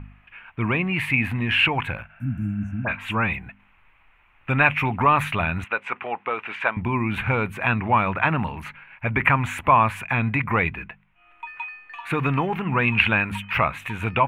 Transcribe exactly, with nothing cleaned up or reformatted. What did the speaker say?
The rainy season is shorter, less rain. The natural grasslands that support both the Samburu's herds and wild animals have become sparse and degraded. So the Northern Rangelands Trust is adopting